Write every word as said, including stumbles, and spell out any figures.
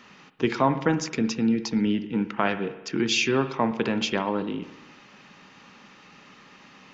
The conference continued to meet in private to assure confidentiality.